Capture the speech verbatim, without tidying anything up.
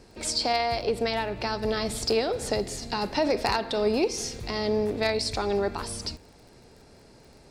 This chair is made out of galvanised steel, so it's uh, perfect for outdoor use and very strong and robust.